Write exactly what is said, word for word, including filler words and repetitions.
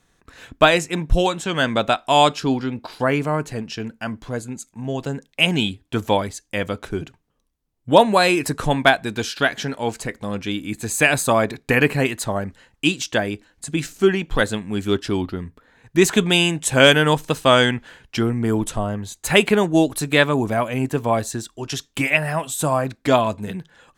But it's important to remember that our children crave our attention and presence more than any device ever could. One way to combat the distraction of technology is to set aside dedicated time each day to be fully present with your children. This could mean turning off the phone during meal times, taking a walk together without any devices, or just getting outside gardening.